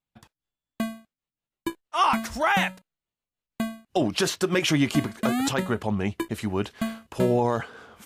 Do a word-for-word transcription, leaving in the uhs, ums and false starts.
Ah, crap! Oh, just to make sure you keep a, a tight grip on me, if you would. Pour